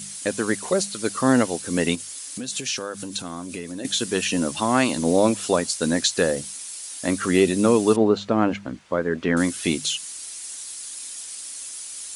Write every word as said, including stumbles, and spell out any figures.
At the request of the Carnival Committee, Mister Sharp and Tom gave an exhibition of high and long flights the next day, and created no little astonishment by their daring feats.